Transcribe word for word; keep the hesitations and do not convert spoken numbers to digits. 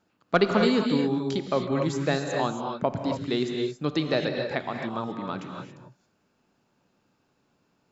But they continue to keep a bullish stance on properties plays, noting that the impact on demand will be marginal.